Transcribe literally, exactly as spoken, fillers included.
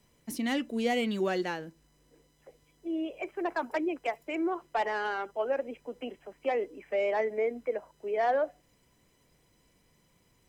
Nacional Cuidar en Igualdad. Y es una campaña que hacemos para poder discutir social y federalmente los cuidados